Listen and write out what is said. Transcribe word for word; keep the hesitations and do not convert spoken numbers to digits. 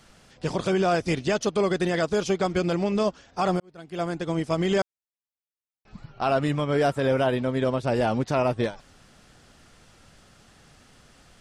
que Jorge Vilda va a decir, ya he hecho todo lo que tenía que hacer, soy campeón del mundo, ahora me voy tranquilamente con mi familia. Ahora mismo me voy a celebrar y no miro más allá. Muchas gracias.